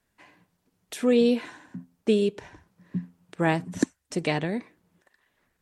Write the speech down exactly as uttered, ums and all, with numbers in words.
Three deep breaths together.